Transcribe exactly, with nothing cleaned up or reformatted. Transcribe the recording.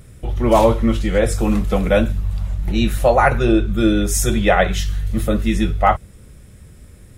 Provável que não estivesse com um número tão grande. E falar de, de cereais infantis e de papas